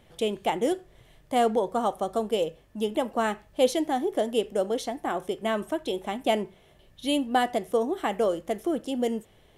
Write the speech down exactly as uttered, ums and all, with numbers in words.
trên cả nước. Theo Bộ Khoa học và Công nghệ, những năm qua, hệ sinh thái khởi nghiệp đổi mới sáng tạo Việt Nam phát triển khá nhanh. Riêng ba thành phố Hà Nội, Thành phố Hồ Chí Minh